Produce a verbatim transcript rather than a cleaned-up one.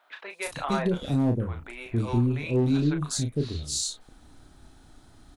If they get idle, it will be only as a grace.